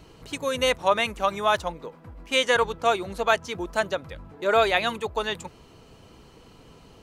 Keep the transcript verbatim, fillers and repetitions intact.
피고인의 범행 경위와 정도, 피해자로부터 용서받지 못한 점 등 여러 양형 조건을 종...